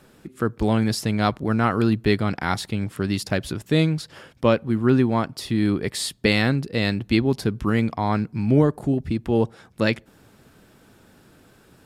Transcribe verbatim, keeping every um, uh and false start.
for blowing this thing up. We're not really big on asking for these types of things, but we really want to expand and be able to bring on more cool people like